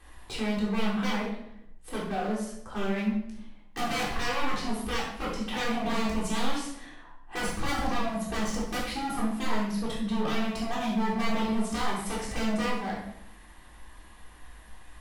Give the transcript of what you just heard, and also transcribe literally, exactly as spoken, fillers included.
Turn to warm heart, said Rose, colouring, and that power which has thought fit to carry him beyond his years has planted on his breast affections and feelings which would do honour to many who have now made his death six times over.